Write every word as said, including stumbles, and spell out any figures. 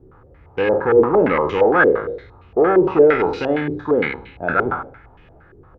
They are called windows or layers. All share the same screen and